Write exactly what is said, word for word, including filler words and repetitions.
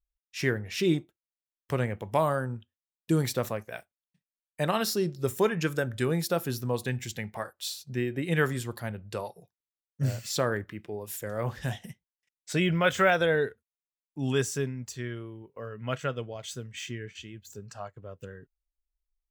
shearing a sheep, putting up a barn, doing stuff like that. And honestly, the footage of them doing stuff is the most interesting parts. The the interviews were kind of dull. Uh, sorry, people of Pharaoh. So you'd much rather listen to or much rather watch them shear sheep than talk about their